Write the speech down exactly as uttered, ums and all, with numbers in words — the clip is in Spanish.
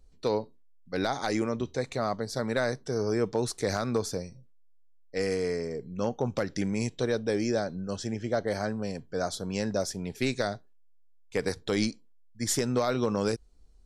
¿verdad? Hay unos de ustedes que van a pensar, mira, este odio post quejándose. Eh, no, compartir mis historias de vida no significa quejarme, pedazo de mierda. Significa que te estoy diciendo algo, no de